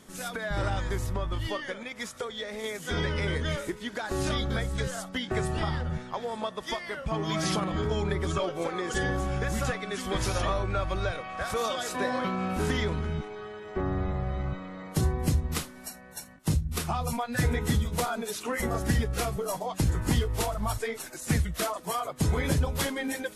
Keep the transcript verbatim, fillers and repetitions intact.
Style out this motherfucker. Niggas throw your hands in the air. If you got cheap, make your speakers pop. I want motherfucking police trying to pull niggas over on this one. We taking this one to the whole nother level. Thug style. Feel me. Holler my name, nigga, you riding in the street. Must be a thug with a heart to be a part of my team. And since we got a problem, we ain't let no women in the